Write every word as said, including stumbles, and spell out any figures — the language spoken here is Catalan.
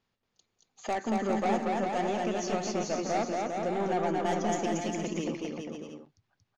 S'ha comprovat que tenir aquests socis a prop dóna un avantatge significatiu.